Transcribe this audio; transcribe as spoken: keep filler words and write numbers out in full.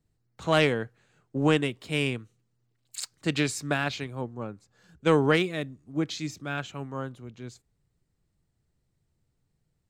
player when it came to just smashing home runs. The rate at which he smashed home runs was just